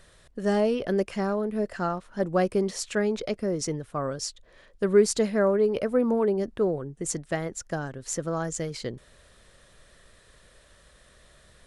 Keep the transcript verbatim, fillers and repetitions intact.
They and the cow and her calf had wakened strange echoes in the forest, the rooster heralding every morning at dawn this advance guard of civilization.